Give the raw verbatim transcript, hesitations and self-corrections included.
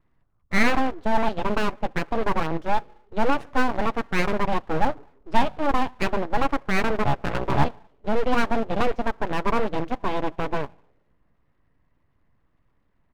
ஆறு ஜூலை இரண்டாயிரத்தி பத்தொன்பது அன்று யுனெஸ்கோ உலக பாரம்பரிய குழு ஜெய்ப்பூரை அதன் உலக பாரம்பரிய தலங்களில் இந்தியாவின் இளஞ்சிவப்பு நகரம் என்று பெயரிட்டது.